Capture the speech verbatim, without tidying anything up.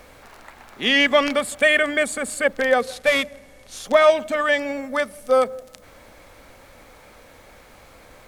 Even the state of Mississippi, a state sweltering with the